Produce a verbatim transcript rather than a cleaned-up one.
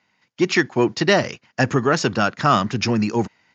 Get your quote today at Progressive dot com to join the over